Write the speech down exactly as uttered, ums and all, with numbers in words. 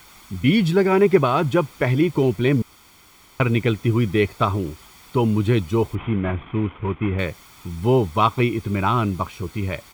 بیج لگانے کے بعد جب پہلی کونپلیں باہر نکلتی ہوئی دیکھتا ہوں تو مجھے جو خوشی محسوس ہوتی ہے وہ واقعی اطمینان بخش ہوتی ہے۔